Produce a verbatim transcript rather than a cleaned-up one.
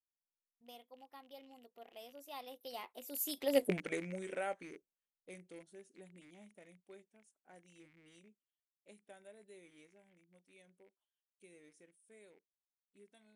ver cómo cambia el mundo por redes sociales, que ya esos ciclos se cumplen muy rápido. Entonces, las niñas están expuestas a diez mil estándares de belleza al mismo tiempo, que debe ser feo. Y yo también